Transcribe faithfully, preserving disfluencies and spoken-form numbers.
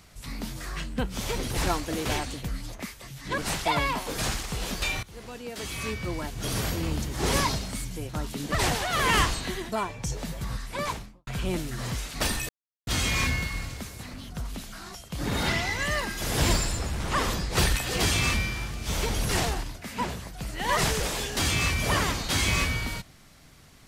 I can't believe I have to explain. The body of a super weapon created by sphere fighting the but him.